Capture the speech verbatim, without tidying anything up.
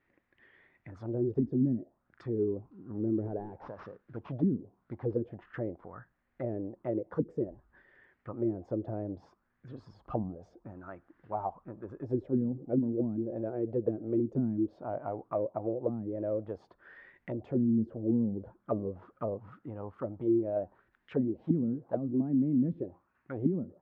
And sometimes it takes a minute to remember how to access it, but you do, because that's what you're trained for, and and it clicks in. But man, sometimes it's just this pummels, and like, wow, is, is this real? Number one, and I did that many times. I, I, I won't lie, you know, just entering this world of, of, you know, from being a trained healer. That was my main mission, a healer.